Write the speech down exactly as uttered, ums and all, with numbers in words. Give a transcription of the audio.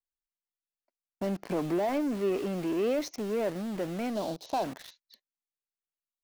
Hun probleem wie yn dy earste jierren de minne ûntvangst.